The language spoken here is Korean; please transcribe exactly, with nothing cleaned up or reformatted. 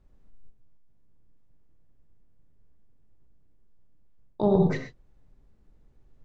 어, 그-